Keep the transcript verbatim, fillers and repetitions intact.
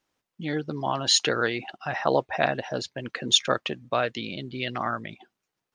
Near the monastery, a helipad has been constructed by the Indian Army.